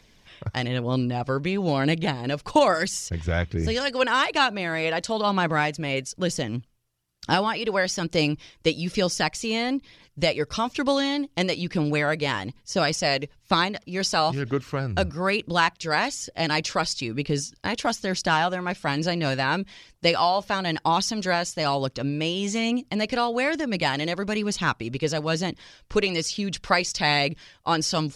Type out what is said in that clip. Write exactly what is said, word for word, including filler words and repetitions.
And it will never be worn again, of course. Exactly. So like when I got married, I told all my bridesmaids, listen, I want you to wear something that you feel sexy in, that you're comfortable in, and that you can wear again. So I said, find yourself you're a good friend. A great black dress, and I trust you because I trust their style. They're my friends. I know them. They all found an awesome dress. They all looked amazing, and they could all wear them again, and everybody was happy because I wasn't putting this huge price tag on some